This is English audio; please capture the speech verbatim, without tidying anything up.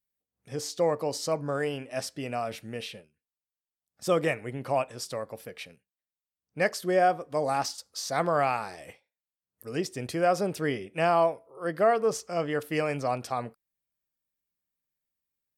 historical submarine espionage mission. So again, we can call it historical fiction. Next, we have The Last Samurai, released in two thousand three. Now, regardless of your feelings on Tom